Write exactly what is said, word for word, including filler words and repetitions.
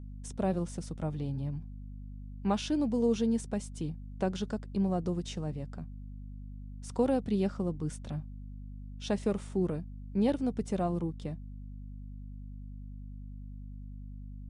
справился с управлением. Машину было уже не спасти, так же, как и молодого человека. Скорая приехала быстро. Шофер фуры нервно потирал руки.